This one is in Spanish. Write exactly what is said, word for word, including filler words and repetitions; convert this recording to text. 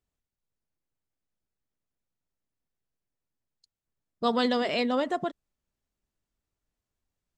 Como el, nove- el noventa por ciento